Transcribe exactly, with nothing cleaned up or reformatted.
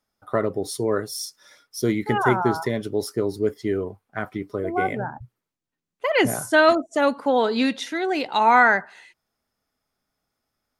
credible source. So you can yeah. take those tangible skills with you after you play I the game. That, that is yeah. so, so cool. You truly are